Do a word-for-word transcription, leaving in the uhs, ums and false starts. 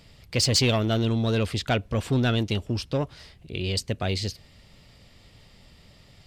que se siga ahondando en un modelo fiscal profundamente injusto y este país es